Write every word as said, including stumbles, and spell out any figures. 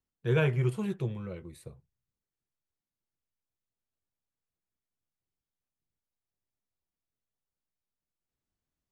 내가 알기로 초식 동물로 알고 있어.